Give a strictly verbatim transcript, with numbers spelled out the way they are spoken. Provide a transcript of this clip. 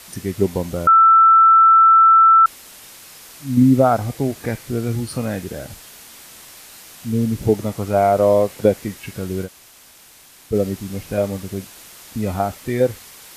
Csak egy jobban be. Mi várható kétezer-huszonegyre? Nőni fognak az árak, vetítsük előre. Például, amit így most elmondok, hogy mi a háttér.